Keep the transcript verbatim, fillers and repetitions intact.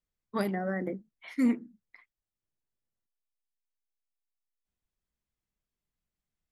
Bueno, dale.